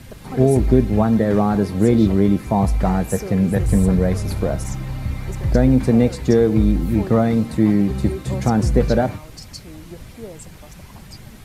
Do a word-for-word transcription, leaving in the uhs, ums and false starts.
All good one-day riders, really, really fast guys that can that can win races for us. Going into next year, we, we're growing to, to, to try and step it up.